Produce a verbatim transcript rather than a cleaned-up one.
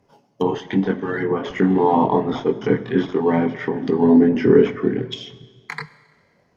Most contemporary Western law on the subject is derived from the Roman jurisprudence.